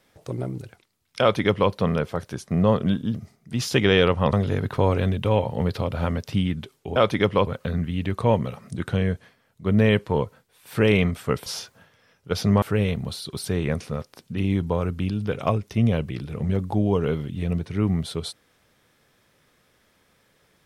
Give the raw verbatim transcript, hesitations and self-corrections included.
Platon nämnde det. Jag tycker att Platon är faktiskt no, vissa grejer av han lever kvar än idag, om vi tar det här med tid. Och jag tycker att Platon är en videokamera. Du kan ju gå ner på frame för resonemang frame och, och se egentligen att det är ju bara bilder. Allting är bilder. Om jag går över, genom ett rum så